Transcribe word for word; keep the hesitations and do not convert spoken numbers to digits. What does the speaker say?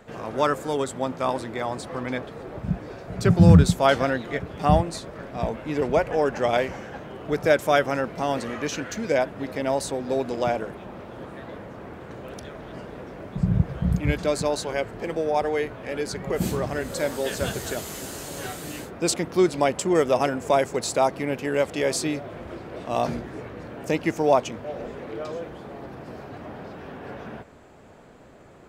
Uh, water flow is one thousand gallons per minute. Tip load is five hundred pounds, uh, either wet or dry. With that five hundred pounds, in addition to that, we can also load the ladder. The unit does also have a pinnable waterway and is equipped for one hundred ten volts at the tip. This concludes my tour of the one hundred five foot stock unit here at F D I C. Um, thank you for watching.